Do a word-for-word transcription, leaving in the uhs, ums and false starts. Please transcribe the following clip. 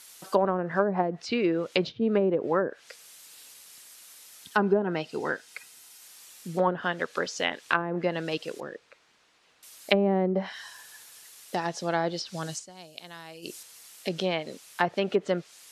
going on in her head too, and she made it work. I'm going to make it work. one hundred percent. I'm going to make it work. And that's what I just want to say. And I, again, I think it's important